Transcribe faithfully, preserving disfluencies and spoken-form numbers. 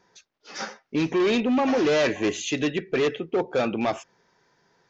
incluindo uma mulher vestida de preto tocando uma